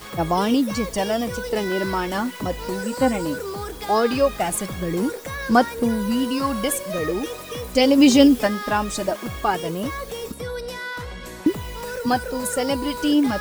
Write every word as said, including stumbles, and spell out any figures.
ವಾಣಿಜ್ಯ ಚಲನಚಿತ್ರ ನಿರ್ಮಾಣ ಮತ್ತು ವಿತರಣೆ, ಆಡಿಯೋ ಕ್ಯಾಸೆಟ್ಗಳು ಮತ್ತು ವಿಡಿಯೋ ಡಿಸ್ಕ್ಗಳು, ಟೆಲಿವಿಷನ್ ತಂತ್ರಾಂಶದ ಉತ್ಪಾದನೆ ಮತ್ತು ಸೆಲೆಬ್ರಿಟಿ